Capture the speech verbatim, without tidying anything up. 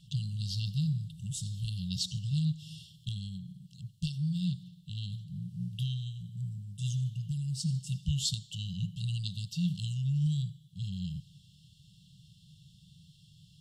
dans les Ardennes, conservé à l'Escadrille, euh, permet euh, de, disons, de balancer un petit peu cette euh, opinion négative et au moins euh,